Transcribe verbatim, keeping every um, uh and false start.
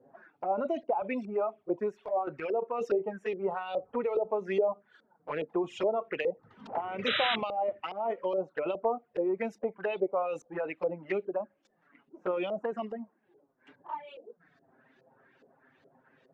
Another cabin here, which is for developers. So you can see we have two developers here. Only two shown up today. And these are my iOS developer. So you can speak today because we are recording you today. So you want to say something? Hi.